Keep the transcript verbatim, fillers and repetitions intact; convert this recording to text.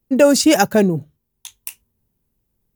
Daushe a Kano.